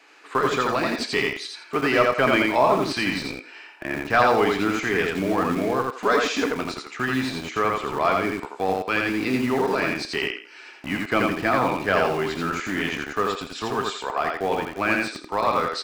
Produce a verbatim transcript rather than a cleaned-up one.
Fresher landscapes for the upcoming autumn season. And Callaway's Nursery has more and more fresh shipments of trees and shrubs arriving for fall planting in your landscape. You've come to count on Callaway's Nursery as your trusted source for high-quality plants and products